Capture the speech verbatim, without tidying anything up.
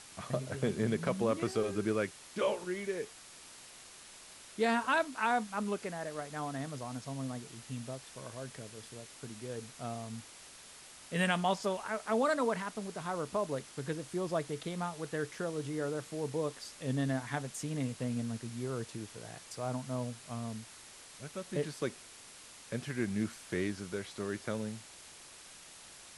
in a couple episodes, they'll be like, "Don't read it." Yeah, I'm, I'm I'm looking at it right now on Amazon. It's only like eighteen bucks for a hardcover, so that's pretty good. Um, and then I'm also I, I want to know what happened with the High Republic, because it feels like they came out with their trilogy or their four books, and then I haven't seen anything in like a year or two for that. So I don't know. Um, I thought they it, just like entered a new phase of their storytelling.